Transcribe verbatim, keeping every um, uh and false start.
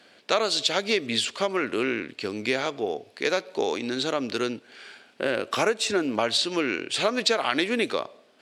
따라서 자기의 미숙함을 늘 경계하고 깨닫고 있는 사람들은 가르치는 말씀을 사람들이 잘 안 해주니까